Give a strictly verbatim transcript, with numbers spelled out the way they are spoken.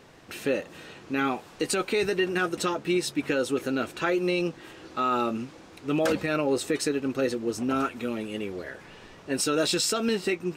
fit. Now, it's okay that it didn't have the top piece, because with enough tightening, um, the MOLLE panel was fixated in place. It was not going anywhere. And so that's just something to take